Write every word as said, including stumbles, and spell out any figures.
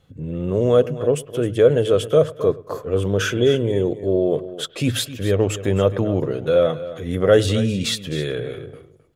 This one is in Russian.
Ну, это просто идеальный состав к размышлению о скифстве русской натуры, да, евразийстве,